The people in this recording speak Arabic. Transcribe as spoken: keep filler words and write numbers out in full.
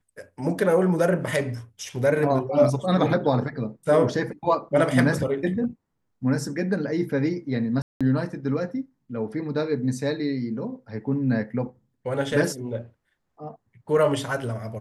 ممكن اقول مدرب بحبه، مش مدرب اللي اه هو بالظبط، انا اسطوري. بحبه على فكره، سواء- وشايف ان هو وانا بحب مناسب طريقته. جدا، مناسب جدا لاي فريق. يعني مثلا اليونايتد دلوقتي لو في مدرب مثالي له هيكون كلوب. وانا شايف بس ان آه، الكوره مش عادله مع